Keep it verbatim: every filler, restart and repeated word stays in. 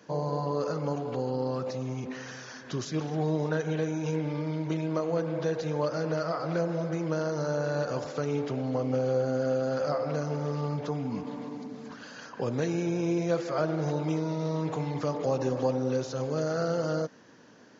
مرضاتي تسرون إليهم بالمودة وأنا أعلم بما أخفيتم وما أعلنتم ومن يفعله منكم فقد ضل سواء